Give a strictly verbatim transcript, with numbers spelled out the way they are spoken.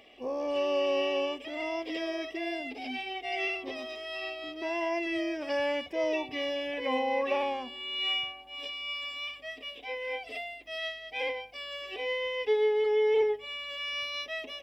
Au grand Dieu que ma lurette au guélon là.